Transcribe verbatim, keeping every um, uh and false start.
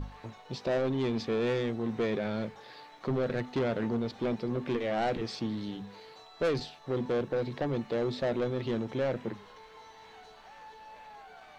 estadounidense de volver a como reactivar algunas plantas nucleares y pues volver básicamente a usar la energía nuclear, porque